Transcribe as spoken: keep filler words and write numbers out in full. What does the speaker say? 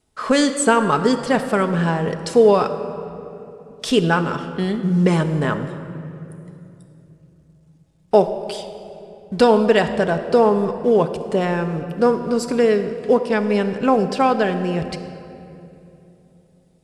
Skitsamma, vi träffar de här två killarna, mm. männen. Och de berättade att de åkte, de, de skulle åka med en långtradare ner till